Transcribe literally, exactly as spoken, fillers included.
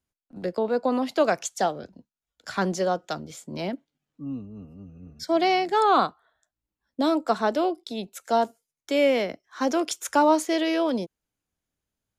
ベコベコの人が来ちゃう感じだったんですね。うんうんうんうん。それがなんか波動機使って波動機使わせるように